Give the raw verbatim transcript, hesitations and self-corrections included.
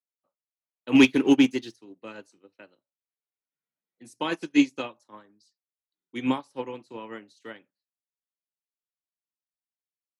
and we can all be digital birds of a feather. In spite of these dark times, we must hold on to our own strength.